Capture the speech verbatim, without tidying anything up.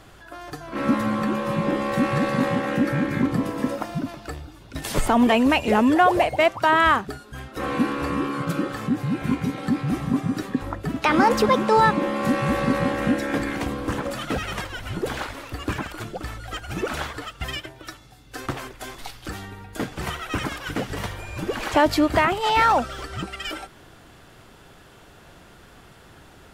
Sóng đánh mạnh lắm đó mẹ Peppa. Cảm ơn chú Bạch Tuộc. Chào chú cá heo.